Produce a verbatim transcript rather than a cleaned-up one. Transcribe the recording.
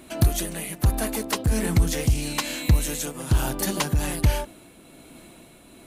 तुझे नहीं पता कि तू करे मुझे ही, मुझे जब हाथ लगाए